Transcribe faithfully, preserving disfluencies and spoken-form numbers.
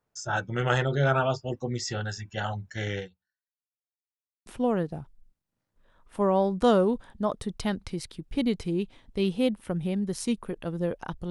Exacto, me imagino que ganabas por comisiones y que aunque Florida. For although, not to tempt his cupidity, they hid from him the secret of their appellation,